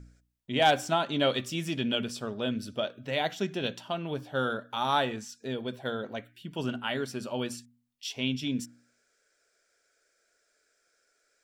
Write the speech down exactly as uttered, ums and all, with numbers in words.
Yeah, it's not, you know, it's easy to notice her limbs, but they actually did a ton with her eyes, uh, with her, like, pupils and irises always changing